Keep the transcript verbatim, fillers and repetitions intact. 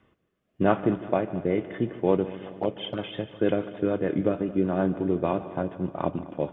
Nach dem Zweiten Weltkrieg wurde Frotscher Chefredakteur der überregionalen Boulevardzeitung "Abendpost".